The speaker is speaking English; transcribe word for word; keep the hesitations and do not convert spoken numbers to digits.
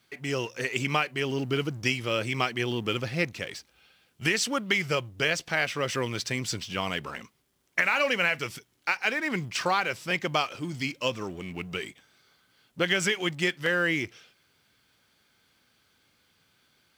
Be a, he might be a little bit of a diva. He might be a little bit of a head case. This would be the best pass rusher on this team since John Abraham. And I don't even have to th- – I didn't even try to think about who the other one would be because it would get very